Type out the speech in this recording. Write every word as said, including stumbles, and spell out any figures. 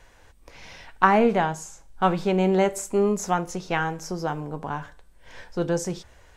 All das habe ich in den letzten zwanzig Jahren zusammengebracht, sodass ich